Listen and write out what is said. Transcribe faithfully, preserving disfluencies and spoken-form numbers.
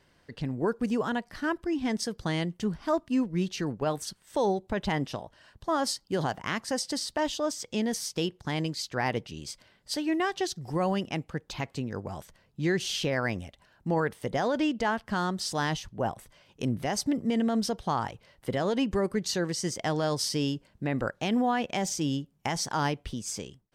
can work with you on a comprehensive plan to help you reach your wealth's full potential. Plus, you'll have access to specialists in estate planning strategies. So you're not just growing and protecting your wealth, you're sharing it. More at fidelity.com slash wealth. Investment minimums apply. Fidelity Brokerage Services, L L C, member N Y S E, S I P C.